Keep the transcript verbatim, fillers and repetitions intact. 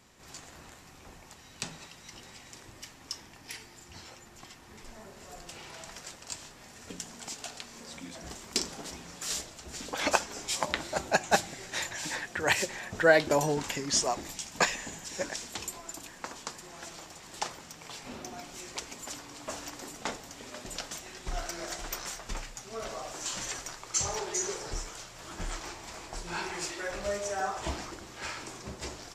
drag, drag the whole case up.